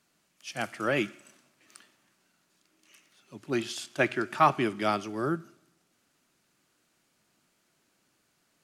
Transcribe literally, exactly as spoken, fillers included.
chapter eight. So please take your copy of God's Word